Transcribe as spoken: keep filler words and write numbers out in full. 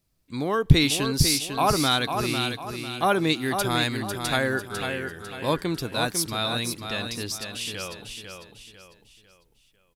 More patience, More patience automatically, automatically automate your automate time your and retire earlier. Welcome to That Welcome Smiling, to that Smiling Dentist, Dentist Show. Show.